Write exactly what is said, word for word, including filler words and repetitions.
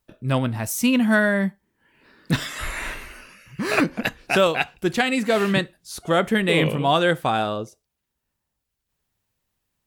no one has seen her. So the Chinese government scrubbed her name oh. from all their files.